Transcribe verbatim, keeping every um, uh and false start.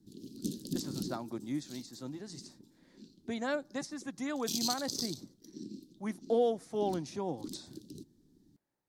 This doesn't sound good news for Easter Sunday, does it? But you know, this is the deal with humanity. We've all fallen short.